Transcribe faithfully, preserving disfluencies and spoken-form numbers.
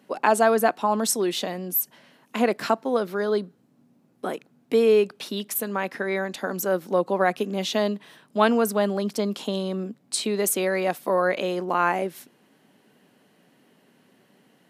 as I was at Polymer Solutions, I had a couple of really like big peaks in my career in terms of local recognition. One was when LinkedIn came to this area for a live